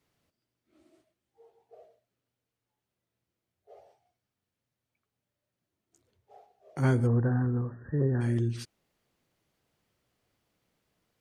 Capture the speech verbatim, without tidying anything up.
Adorado sea el